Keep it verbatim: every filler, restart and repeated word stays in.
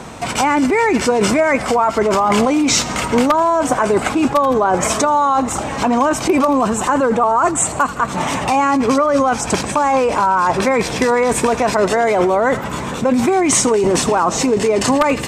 And very good, very cooperative on leash, loves other people, loves dogs, I mean loves people, loves other dogs, and really loves to play, uh, very curious, look at her, very alert, but very sweet as well. She would be a great